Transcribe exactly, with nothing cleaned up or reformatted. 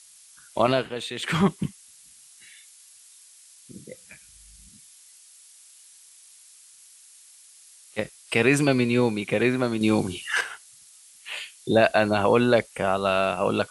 وانا اغششكم. ك- كاريزما من يومي، كاريزما من يومي. لا انا هقول لك على هقول لك